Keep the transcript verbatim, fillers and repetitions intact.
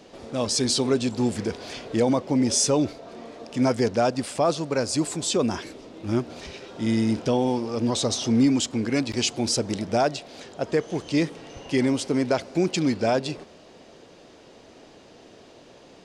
Não, sem sombra de dúvida. E é uma comissão que, na verdade, faz o Brasil funcionar, né? E, então, nós assumimos com grande responsabilidade, até porque queremos também dar continuidade